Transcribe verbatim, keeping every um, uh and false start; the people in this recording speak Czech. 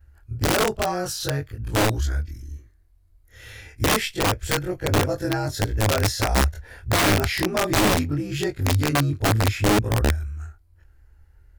Bělopásek dvouřadý. Ještě před rokem devatenáct set devadesát byl na Šumavě nejblíže k vidění pod Vyšším Brodem.